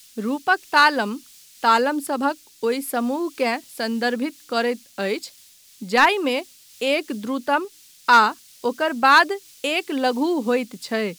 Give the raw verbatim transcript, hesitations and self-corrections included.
रूपक तालम तालम सभक ओहि समूहकेँ सन्दर्भित करैत अछि जाहिमे एक द्रुतम आ ओकर बाद एक लघु होइत छै।